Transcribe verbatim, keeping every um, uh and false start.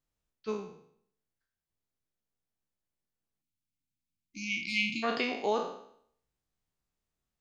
Tu- E, e eu tenho outro